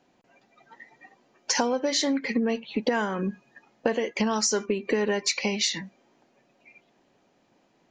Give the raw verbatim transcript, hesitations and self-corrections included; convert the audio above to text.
Television can make you dumb, but it can also be good education.